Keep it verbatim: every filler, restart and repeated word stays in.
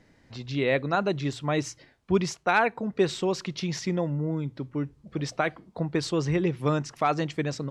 de, de ego, nada disso, mas por estar com pessoas que te ensinam muito, por, por estar com pessoas relevantes, que fazem a diferença no